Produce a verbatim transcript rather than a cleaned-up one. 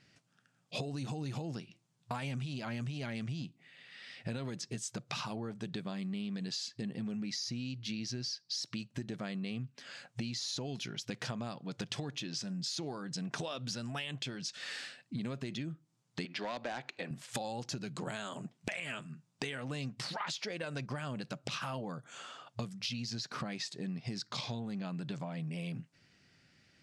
Holy, holy, holy. I am he, I am he, I am he. In other words, it's the power of the divine name. And, and, and when we see Jesus speak the divine name, these soldiers that come out with the torches and swords and clubs and lanterns, you know what they do? They draw back and fall to the ground. Bam! They are laying prostrate on the ground at the power of Jesus Christ and his calling on the divine name.